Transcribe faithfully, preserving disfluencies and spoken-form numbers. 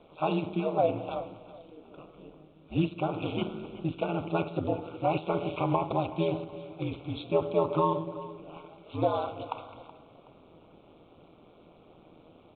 How do you feel right now? He's got he, he's kind of flexible. When I start to come up like this, and you, you still feel cool? No.